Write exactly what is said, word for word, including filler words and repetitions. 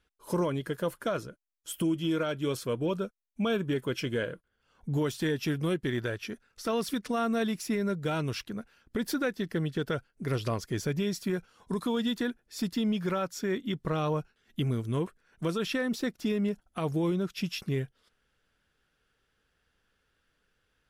Хроника Кавказа. В студии «Радио Свобода» Майрбек Очагаев. Гостьей очередной передачи стала Светлана Алексеевна Ганушкина, председатель Комитета «Гражданское содействие», руководитель сети «Миграция и право». И мы вновь возвращаемся к теме о войнах в Чечне.